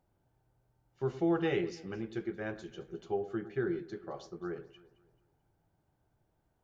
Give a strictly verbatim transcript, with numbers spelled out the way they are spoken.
For four days, many took advantage of the toll-free period to cross the bridge.